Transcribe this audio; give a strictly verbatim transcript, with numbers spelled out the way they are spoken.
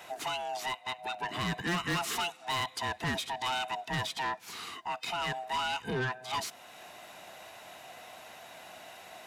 things that, that we would have. You, you think that uh, Pastor Dave and Pastor uh, Ken, they would just